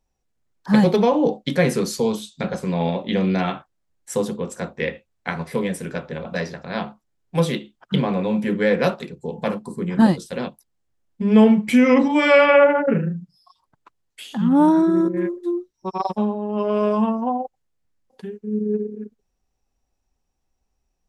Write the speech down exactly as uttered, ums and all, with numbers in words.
で、はい。言葉をいかにそう装飾、なんかその、いろんな装飾を使って、あの、表現するかっていうのが大事だから、もし、今のノンピューグエラっていう曲をバロック風に歌はい。うとしたら、ノンピューグエラ、ピあエあ。アテ